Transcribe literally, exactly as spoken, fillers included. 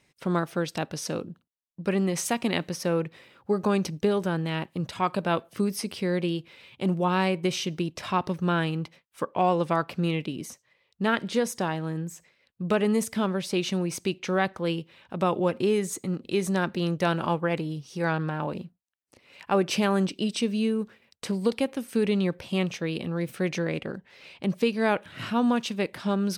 from our first episode. But in this second episode, we're going to build on that and talk about food security and why this should be top of mind for all of our communities, not just islands, but in this conversation, we speak directly about what is and is not being done already here on Maui. I would challenge each of you to look at the food in your pantry and refrigerator and figure out how much of it comes